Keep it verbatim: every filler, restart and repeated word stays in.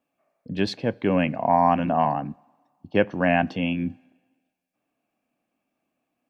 It just kept going on and on. He kept ranting.